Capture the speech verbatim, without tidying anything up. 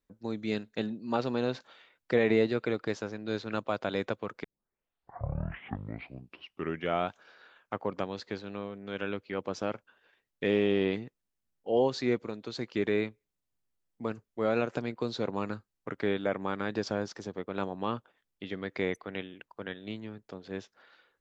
Muy bien. Él más o menos creería yo creo que está haciendo es una pataleta porque estamos juntos, pero ya acordamos que eso no, no era lo que iba a pasar. Eh, o si de pronto se quiere, bueno, voy a hablar también con su hermana, porque la hermana ya sabes que se fue con la mamá y yo me quedé con el, con el niño, entonces